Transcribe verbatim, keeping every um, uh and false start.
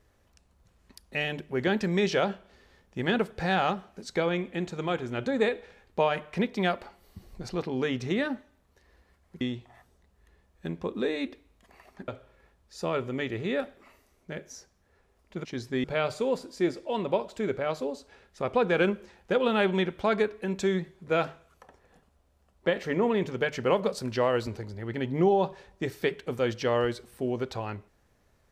And we're going to measure the amount of power that's going into the motors. Now do that by connecting up this little lead here, the input lead, side of the meter here, that's to the, which is the power source. It says on the box to the power source. So I plug that in. That will enable me to plug it into the battery, normally into the battery, but I've got some gyros and things in here. We can ignore the effect of those gyros for the time.